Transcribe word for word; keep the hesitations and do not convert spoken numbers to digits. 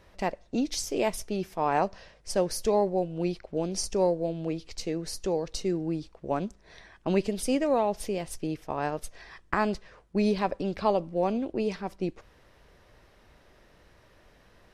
at each C S V file, so store one week one, store one week two, store two week one, and we can see they're all C S V files, and we have in column one we have the